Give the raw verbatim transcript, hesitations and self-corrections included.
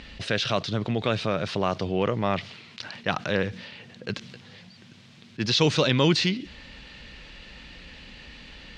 vers gehad. Toen heb ik hem ook al even, even laten horen. Maar ja, uh, het, dit is zoveel emotie.